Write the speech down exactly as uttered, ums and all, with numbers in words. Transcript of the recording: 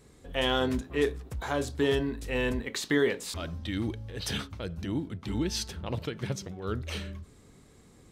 and it has been an experience. A do, a do, a doist? I don't think that's a word.